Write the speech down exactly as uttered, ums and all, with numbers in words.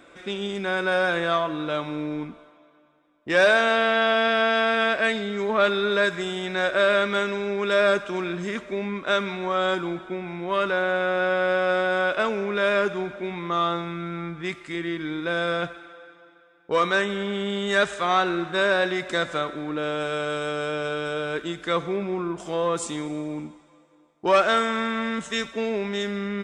الذين لا يعلمون يا أيها الذين آمنوا لا تلهكم أموالكم ولا أولادكم عن ذكر الله ومن يفعل ذلك فأولئك هم الخاسرون وأنفقوا مما